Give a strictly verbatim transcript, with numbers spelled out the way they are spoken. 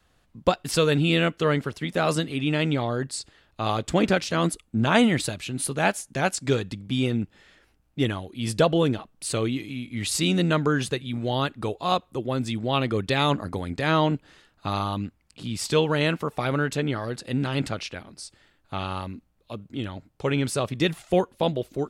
But so then he ended up throwing for three thousand eighty-nine yards, uh, twenty touchdowns, nine interceptions. So that's that's good to be in. You know, he's doubling up. So you, you're seeing the numbers that you want go up. The ones you want to go down are going down. Um, he still ran for five hundred ten yards and nine touchdowns. Um, uh, you know, putting himself, he did for, fumble four,